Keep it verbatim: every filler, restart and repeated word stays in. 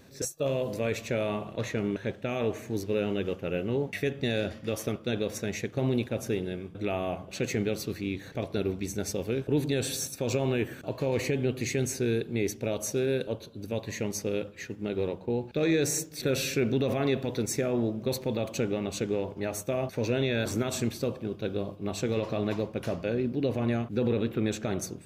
sto dwadzieścia osiem hektarów uzbrojonego terenu, świetnie dostępnego w sensie komunikacyjnym dla przedsiębiorców i ich partnerów biznesowych. Również stworzonych około siedmiu tysięcy miejsc pracy od dwa tysiące siódmego roku. To jest też budowanie potencjału gospodarczego naszego miasta, tworzenie w znacznym stopniu tego naszego lokalnego P K B i budowania dobrobytu mieszkańców.